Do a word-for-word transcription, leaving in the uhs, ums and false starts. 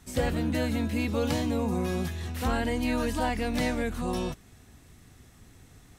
Seven billion people in the world, finding you is like a miracle.